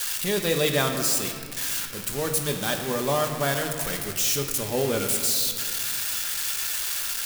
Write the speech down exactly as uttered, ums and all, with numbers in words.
Here they lay down to sleep, but towards midnight were alarmed by an earthquake which shook the whole edifice.